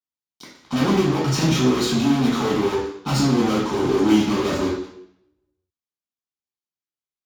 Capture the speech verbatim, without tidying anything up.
I wondered what potential there was for viewing the corridor at an remote or regional level.